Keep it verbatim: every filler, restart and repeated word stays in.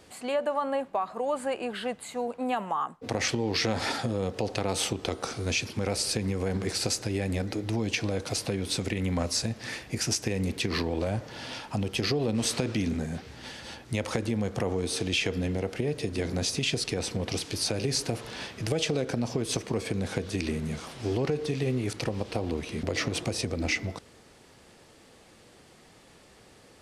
Следованы, пагрозы их жыццю няма. Прошло уже э, полтора суток, значит, мы расцениваем их состояние. Двое человек остаются в реанимации, их состояние тяжелое. Оно тяжелое, но стабильное. Необходимые проводятся лечебные мероприятия, диагностический осмотр специалистов. И два человека находятся в профильных отделениях, в лор-отделении и в травматологии. Большое спасибо нашему